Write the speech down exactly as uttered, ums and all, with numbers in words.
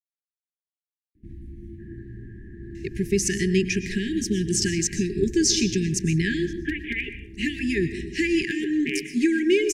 Professor Anitra Khan is one of the study's co-authors. She joins me now. Okay. How are you? Hey, um, your immune